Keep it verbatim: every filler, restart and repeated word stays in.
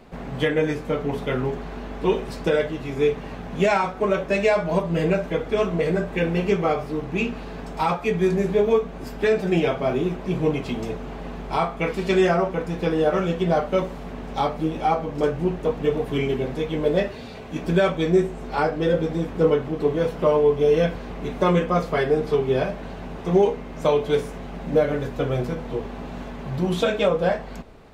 Journalist का course कर लूँ, तो इस तरह की चीजें, या आपको लगता है कि आप बहुत मेहनत करते हो और मेहनत करने के बावजूद भी आपके बिजनेस में वो स्ट्रेंथ नहीं आ पा रही, इतनी होनी चाहिए, आप करते चले जा रहे हो करते चले जा रहे हो लेकिन आपका आप आप मजबूत अपने को फील नहीं करते कि मैंने इतना बिजनेस, आज मेरा बिजनेस इतना मजबूत हो गया, स्ट्रांग हो गया, या इतना मेरे पास फाइनेंस हो गया है, तो वो साउथ वेस्ट में अगर डिस्टर्बेंस है तो। दूसरा क्या होता है